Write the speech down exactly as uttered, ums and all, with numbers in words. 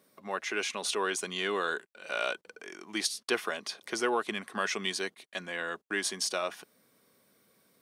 more traditional stories than you, or uh, at least different, because they're working in commercial music and they're producing stuff.